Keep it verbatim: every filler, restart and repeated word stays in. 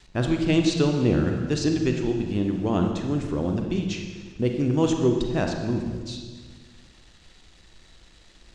As we came still nearer, this individual began to run to and fro on the beach, making the most grotesque movements.